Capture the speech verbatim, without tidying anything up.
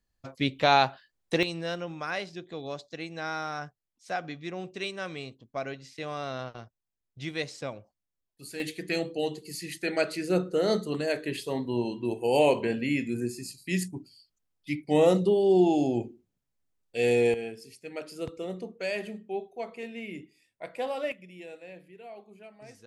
ficar treinando mais do que eu gosto de treinar, sabe? Virou um treinamento, parou de ser uma diversão. Tu sente que tem um ponto que sistematiza tanto, né, a questão do, do hobby ali, do exercício físico, que quando é, sistematiza tanto, perde um pouco aquele, aquela alegria, né? Vira algo já mais